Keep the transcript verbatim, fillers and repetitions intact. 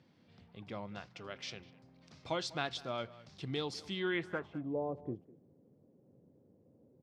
and go in that direction. Post-match though, Camille's furious that she lost because